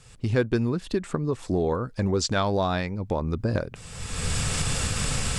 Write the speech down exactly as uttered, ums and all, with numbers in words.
He had been lifted from the floor and was now lying upon the bed.